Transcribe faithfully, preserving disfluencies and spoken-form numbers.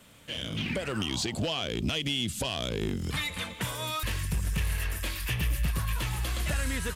Better Music Y ninety-five.